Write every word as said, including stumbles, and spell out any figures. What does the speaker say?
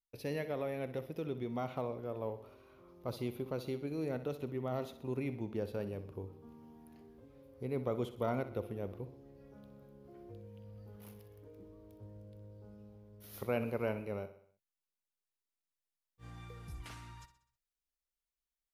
Biasanya kalau yang ngedoff itu lebih mahal, kalau Pacific Pacific itu yang dos lebih mahal sepuluh ribu biasanya bro. Ini bagus banget doffnya bro, keren keren keren.